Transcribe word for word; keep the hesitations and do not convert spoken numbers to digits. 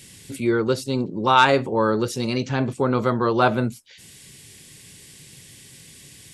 If you're listening live or listening anytime before November eleventh,